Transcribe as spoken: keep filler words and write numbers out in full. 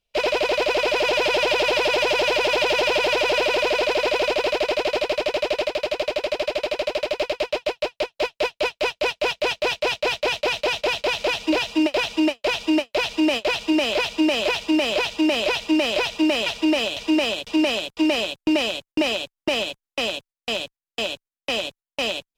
me, me, me, me, me, me, me, me, me,